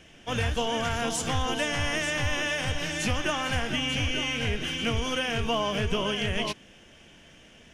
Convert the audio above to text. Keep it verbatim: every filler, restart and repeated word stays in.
خالق و از خالق جدا نبین، نور واحد و یک